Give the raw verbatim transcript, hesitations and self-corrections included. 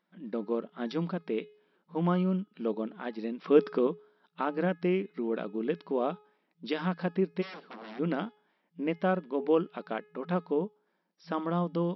ᱰᱚᱜᱚᱨ ᱟᱸᱡᱚᱢ ᱠᱟᱛᱮ ᱦᱩᱢᱟᱭᱩᱱ ᱞᱚᱜᱚᱱ ᱟᱡᱨᱮᱱ ᱯᱷᱟᱹᱫ ᱠᱚ ᱟᱜᱽᱨᱟ ᱛᱮᱭ ᱨᱩᱣᱟᱹᱲ ᱟᱹᱜᱩ ᱞᱮᱫ ᱠᱚᱣᱟ, ᱡᱟᱦᱟᱸ ᱠᱷᱟᱹᱛᱤᱨ ᱛᱮ ᱦᱩᱢᱟᱭᱩᱱᱟᱜ ᱱᱮᱛᱟᱨ ᱜᱚᱵᱚᱞ ᱟᱠᱟᱫ ᱴᱚᱴᱷᱟ ᱠᱚ ᱥᱟᱢᱲᱟᱣ ᱫᱚ